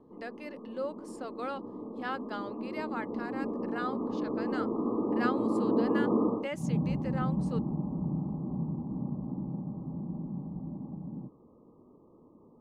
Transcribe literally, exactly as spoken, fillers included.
म्हणटकीर लोक सगळो ह्या गांवगिऱ्या वाठारांत रावंक शकना, रावूं सोदना ते सिटींत रावंक सोद